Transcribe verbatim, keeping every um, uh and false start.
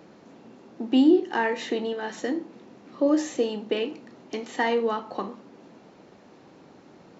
B R Sreenivasan Ho See Beng and Sai Hua Kuan